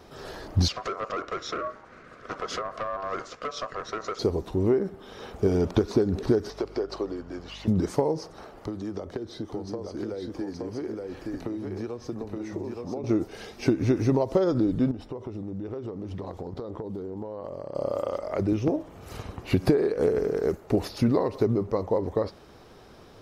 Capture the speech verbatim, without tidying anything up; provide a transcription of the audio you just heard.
Discutez avec le patient. Le patient a l'expression qu'il s'est retrouvé. Euh, peut-être peut-être, peut-être les légitimes défense peut dire dans quelles circonstances il a été élevé, il peut dire un certain nombre de choses. Moi, je, je, je, je me rappelle d'une histoire que je n'oublierai jamais, je dois raconter encore dernièrement à, à des gens. J'étais euh, postulant, je n'étais même pas encore avocat.